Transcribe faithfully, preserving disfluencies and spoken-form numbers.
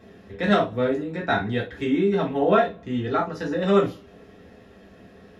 Kết hợp với những cái tản nhiệt khí hầm hố ấy thì lắp nó sẽ dễ hơn.